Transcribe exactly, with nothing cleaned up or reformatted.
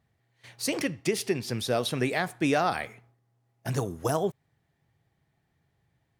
seem to distance themselves from the F B I and the well